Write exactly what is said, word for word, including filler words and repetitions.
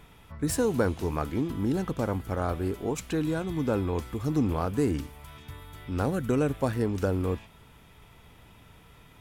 Reserve බැංකුව මගින් මීළඟ පරම්පරාවේ ඕස්ට්‍රේලියානු මුදල් නෝට්ටු හඳුන්වා දෙයි. නව ඩොලර් පහේ මුදල් නෝට්ටු